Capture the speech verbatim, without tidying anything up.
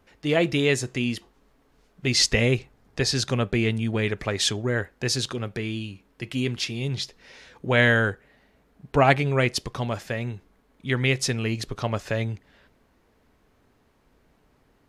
The idea is that these these stay. This is going to be a new way to play Sorare. This is going to be the game changed, where bragging rights become a thing. Your mates in leagues become a thing.